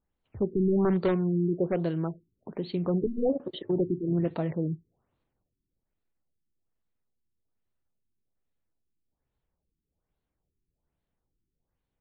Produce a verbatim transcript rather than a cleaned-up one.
O tiene un montón de cosas del mar. Porque si encontré algo, pues seguro que no le parece bien.